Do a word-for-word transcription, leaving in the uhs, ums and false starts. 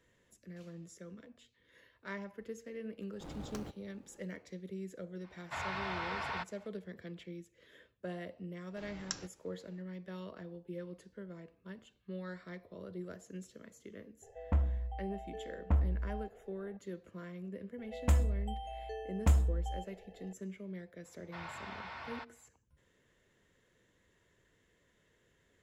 and I learned so much. I have participated in English teaching camps and activities over the past several years in several different countries, but now that I have this course under my belt, I will be able to provide much more high quality lessons to my students in the future, and I look forward to applying the information I learned in this course as I teach in Central America starting this summer. Thanks.